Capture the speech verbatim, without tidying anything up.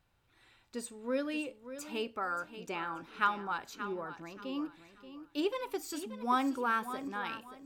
Just really, just really taper, taper down how much how you are much drinking, drinking, even if it's just one glass, one glass at night.